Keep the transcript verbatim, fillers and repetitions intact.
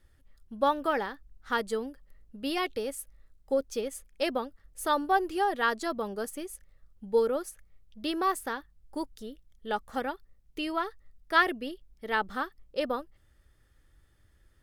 ବଙ୍ଗଳା, ହାଜୋଙ୍ଗ, ବିଆଟେସ୍, କୋଚେସ୍ ଏବଂ ସମ୍ବନ୍ଧୀୟ ରାଜ-ବଙ୍ଗଶିସ୍, ବୋରୋସ୍, ଡିମାସା, କୁକି, ଲଖର, ତିୱା, କାର୍ବି, ରାଭା ଏବଂ